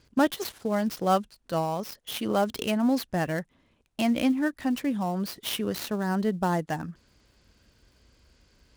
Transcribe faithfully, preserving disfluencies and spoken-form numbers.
Much as Florence loved dolls, she loved animals better, and in her country homes she was surrounded by them.